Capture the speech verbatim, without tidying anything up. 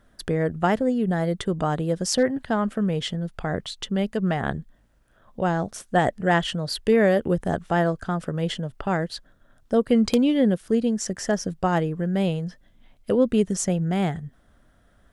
spirit vitally united to a body of a certain conformation of parts to make a man, whilst that rational spirit with that vital conformation of parts, though continued in a fleeting successive body, remains, it will be the same man.